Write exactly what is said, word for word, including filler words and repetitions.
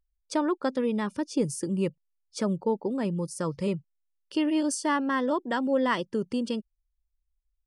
Trong lúc Katerina phát triển sự nghiệp, chồng cô cũng ngày một giàu thêm. Kirill Shamalov đã mua lại từ Timchenko.